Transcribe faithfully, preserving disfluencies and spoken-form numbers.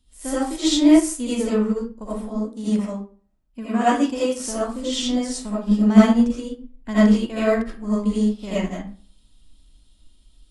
Selfishness is the root of all evil. Eradicate selfishness from humanity, and the earth will be heaven.